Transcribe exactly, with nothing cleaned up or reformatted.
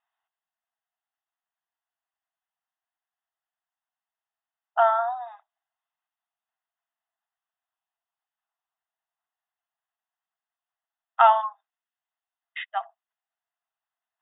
哦，哦，是的，